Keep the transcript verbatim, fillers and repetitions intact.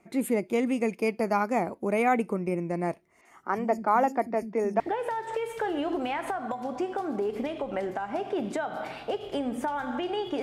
பற்றி சில கேள்விகள் கேட்டதாக உரையாடி கொண்டிருந்தனர். அந்த காலகட்டத்தில் आज के इस कलयुग में ऐसा बहुत ही कम देखने को मिलता है कि जब एक इंसान बिना